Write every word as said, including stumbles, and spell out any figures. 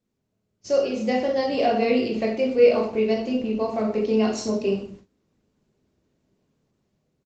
So it's definitely a very effective way of preventing people from picking up smoking.